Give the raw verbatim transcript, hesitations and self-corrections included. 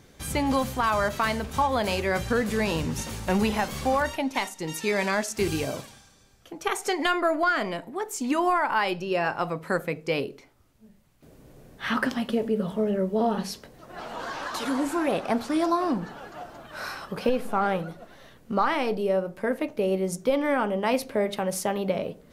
Single flower find the pollinator of her dreams. And we have four contestants here in our studio. Contestant number one, what's your idea of a perfect date? How come I can't be the hornet or wasp? Get over it and play along. Okay, fine. My idea of a perfect date is dinner on a nice perch on a sunny day.